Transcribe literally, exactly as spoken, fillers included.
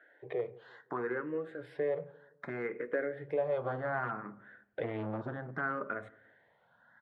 Okay. Podríamos hacer que este reciclaje vaya eh, más orientado a